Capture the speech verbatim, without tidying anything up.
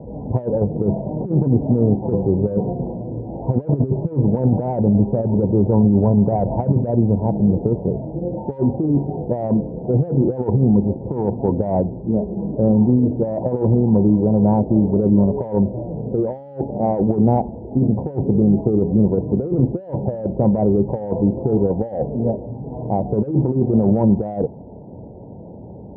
part of the kingdom is made scriptures, right? However, they serve one God and decided that there's only one God. How did that even happen in the first place? So you see, um, they had the Elohim, which is plural for God. Yeah. And these uh, Elohim, or these Anunnaki, whatever you want to call them, they all uh, were not even close to being the creator of the universe. So they themselves had somebody they called the creator of all. Yeah. Uh, so they believed in a one God.